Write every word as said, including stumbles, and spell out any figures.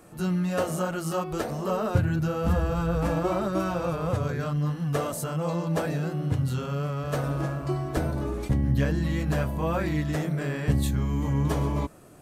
Yazar zabıtlarda yanımda sen olmayınca, gel yine faili meçhul.